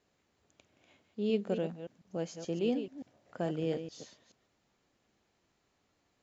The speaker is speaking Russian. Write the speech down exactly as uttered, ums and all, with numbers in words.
игры властелин колец